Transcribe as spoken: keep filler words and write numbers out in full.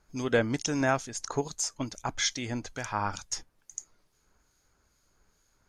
Nur der Mittelnerv ist kurz und abstehend behaart.